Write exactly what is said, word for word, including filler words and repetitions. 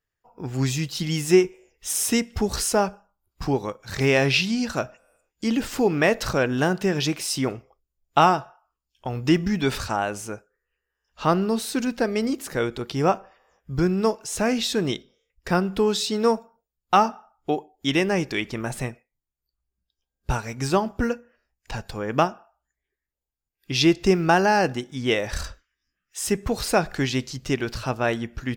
vous utilisez « c'est pour ça » pour réagir, il faut mettre l'interjection «あ» en début de phrase. 反応するために使うときは、文の最初に関東詞の「あ」を入れないといけません。Par exemple, 例えば、J'étais malade hier. C'est pour ça que j'ai quitté le travail plus